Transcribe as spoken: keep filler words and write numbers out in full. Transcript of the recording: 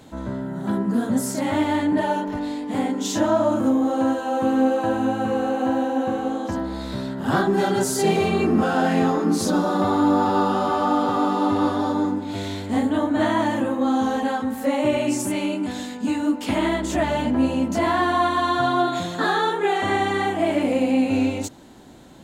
I'm gonna stand up and show the world. I'm gonna sing my own song. And no matter what I'm facing, you can't drag me down.